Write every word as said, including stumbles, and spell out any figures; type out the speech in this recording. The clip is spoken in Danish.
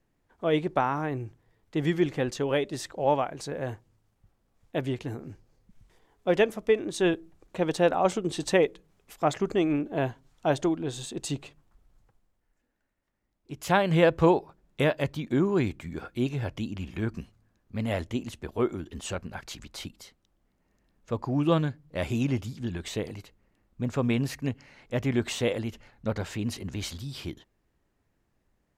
og ikke bare en, det vi vil kalde teoretisk overvejelse af, af virkeligheden. Og i den forbindelse kan vi tage et afsluttende citat fra slutningen af Aristoteles' etik. Et tegn herpå er, at de øvrige dyr ikke har del i lykken, men er aldeles berøvet en sådan aktivitet. For guderne er hele livet lyksaligt, men for menneskene er det lyksaligt, når der findes en vis lighed.